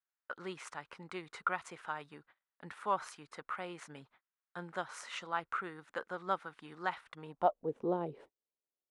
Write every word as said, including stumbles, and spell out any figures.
the least I can do to gratify you and force you to praise me, and thus shall I prove that the love of you left me but with life.